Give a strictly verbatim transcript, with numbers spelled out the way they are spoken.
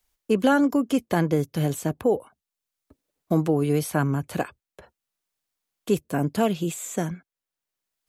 Ibland går Gittan dit och hälsar på. Hon bor ju i samma trapp. Gittan tar hissen.